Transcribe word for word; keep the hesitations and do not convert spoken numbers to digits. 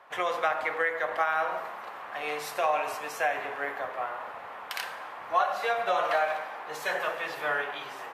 Close back your breaker panel and you install this beside your breaker panel. Once you have done that, the setup is very easy.